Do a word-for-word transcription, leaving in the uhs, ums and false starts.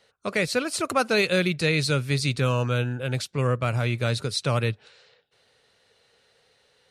Okay, so let's talk about the early days of Visidome and, and explore about how you guys got started.